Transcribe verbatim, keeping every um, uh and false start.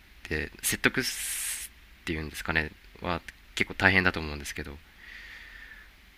で説得っていうんですかねは結構大変だと思うんですけど、